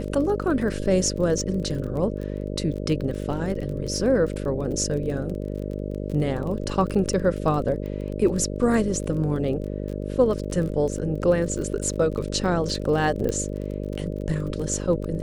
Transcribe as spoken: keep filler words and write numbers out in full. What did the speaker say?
The look on her face was, in general, too dignified and reserved for one so young. Now, talking to her father, it was bright as the morning, full of dimples and glances that spoke of childish gladness and boundless hope in the